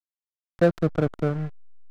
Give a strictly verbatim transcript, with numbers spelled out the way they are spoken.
Это процент.